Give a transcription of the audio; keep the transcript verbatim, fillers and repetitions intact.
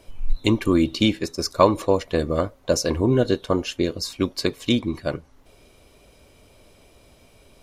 Intuitiv ist es kaum vorstellbar, dass ein hunderte Tonnen schweres Flugzeug fliegen kann.